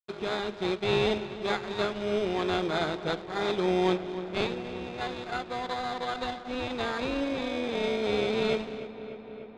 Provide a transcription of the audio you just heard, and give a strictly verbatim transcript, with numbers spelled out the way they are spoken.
الكاتبين يعلمون ما تفعلون إن الأبرار لفي نعيم